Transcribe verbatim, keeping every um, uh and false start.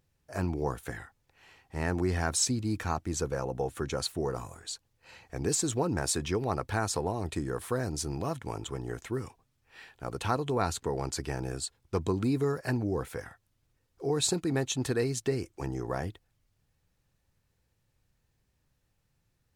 and warfare. And we have C D copies available for just four dollars. And this is one message you'll want to pass along to your friends and loved ones when you're through. Now, the title to ask for once again is The Believer and Warfare. Or simply mention today's date when you write.